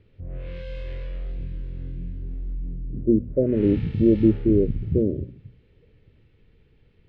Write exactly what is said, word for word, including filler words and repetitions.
The family will be here soon.